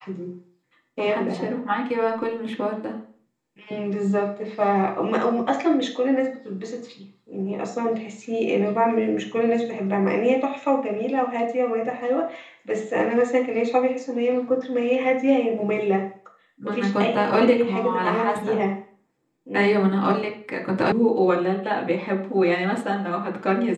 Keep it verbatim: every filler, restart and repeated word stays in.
هي محدش هيروح معاكي بقى كل المشوار ده. مم، بالظبط. ف وم- وم- اصلا مش كل الناس بتتبسط فيه، يعني اصلا تحسي انه بعمل مش كل الناس بتحبها، مع ان هي تحفه وجميله وهاديه وميتها حلوه. بس انا مثلا كان ليا صحابي يحسوا ان هي من كتر ما هي هاديه هي ممله، ما انا مفيش كنت اي هقولك، ما حاجه هو على تتعمل حسب. فيها. ايوه، ما مم. انا هقولك كنت اقول ولا لا بيحبوا، يعني مثلا لو هتقارني